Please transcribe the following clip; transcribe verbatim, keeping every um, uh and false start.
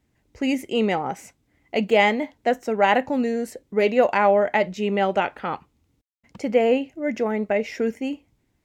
please email us. Again, that's the Radical News Radio Hour at gmail dot com. Today, we're joined by Shruti